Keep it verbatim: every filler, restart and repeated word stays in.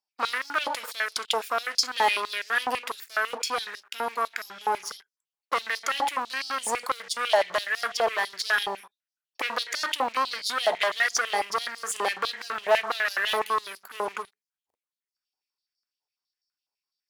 Maumbo tofauti tofauti na yenye rangi tofauti yamepangwa pamoja. Pembe tatu mbili ziko juu ya daraja la njano. Pembe tatu mbili juu ya daraja la njano zinabeba mraba wa rangi nyekundu.